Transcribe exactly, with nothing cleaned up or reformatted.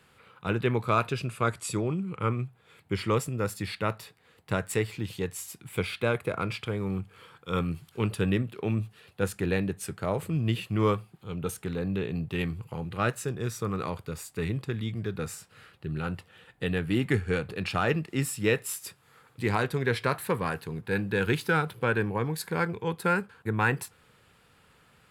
Alle demokratischen Fraktionen haben beschlossen, dass die Stadt tatsächlich jetzt verstärkte Anstrengungen ähm, unternimmt, um das Gelände zu kaufen. Nicht nur ähm, das Gelände, in dem Raum dreizehn ist, sondern auch das dahinterliegende, das dem Land N R W gehört. Entscheidend ist jetzt die Haltung der Stadtverwaltung, denn der Richter hat bei dem Räumungsklagenurteil gemeint,